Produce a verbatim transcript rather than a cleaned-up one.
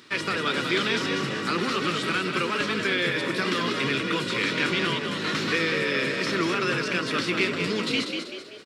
Está de vacaciones, algunos nos estarán probablemente escuchando en el coche, camino de ese lugar de descanso, así que muchísimo.